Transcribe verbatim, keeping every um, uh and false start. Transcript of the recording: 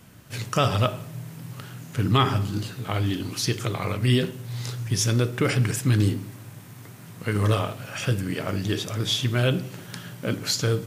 في القاهرة في المعهد العالي للموسيقى العربية في سنة واحد وثمانين، ويرى حذوي على الشمال الأستاذ